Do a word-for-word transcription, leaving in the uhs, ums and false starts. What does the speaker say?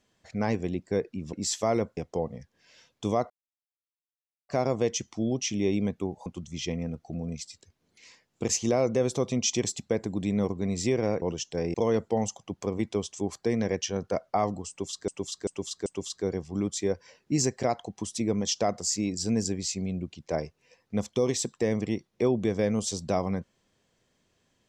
най-велика и сваля Япония. Това кара вече получилия името движение на комунистите. През хиляда деветстотин четиридесет и пета година организира водеща и прояпонското правителство в тъй наречената Августовска революция и за кратко постига мечтата си за независим Индокитай. На втори септември е обявено създаването